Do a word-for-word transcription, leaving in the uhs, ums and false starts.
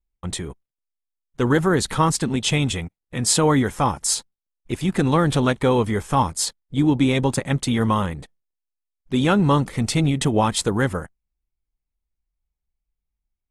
to. The river is constantly changing, and so are your thoughts. If you can learn to let go of your thoughts, you will be able to empty your mind. The young monk continued to watch the river.